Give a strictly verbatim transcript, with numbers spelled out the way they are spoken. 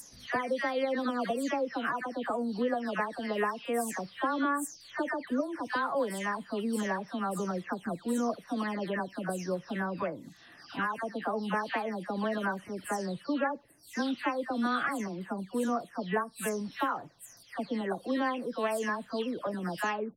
Pari tayo ng mga balita isang apat na taong gulang na batang lalaki ang kasama sa tatlong katao na nasawi mula sa nabumagsak na puno sa mga naganap na bagyo sa Melbourne. Ang apat na taong bata ay nagkamoy ng mga kritikal na sugat nang siya'y tamaan ng isang puno sa Blackburn South. Sa kinalaunan, ito ay nasawi o namatay